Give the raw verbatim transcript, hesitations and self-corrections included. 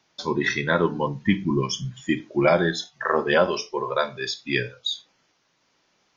originaron montículos circulares rodeados por grandes piedras.